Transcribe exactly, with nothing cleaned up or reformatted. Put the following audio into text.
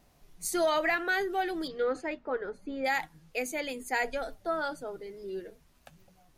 Su obra más voluminosa y conocida es el ensayo "Todo sobre el libro".